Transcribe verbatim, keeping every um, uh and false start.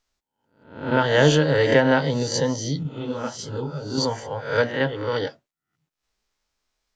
Mariage avec Anna Innocenzi, Bruno Martino, deux enfants, Walter et Gloria.